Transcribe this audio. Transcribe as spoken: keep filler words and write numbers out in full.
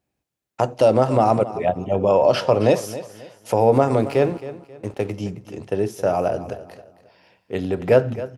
حتى مهما عملوا، يعني لو بقوا اشهر ناس، فهو مهما كان انت جديد، انت لسه على قدك. اللي بجد